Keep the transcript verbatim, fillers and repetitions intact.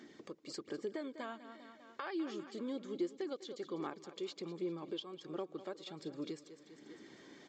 podpisu prezydenta, a już w dniu dwudziestego trzeciego marca, oczywiście mówimy o bieżącym roku dwa tysiące dwudziestym,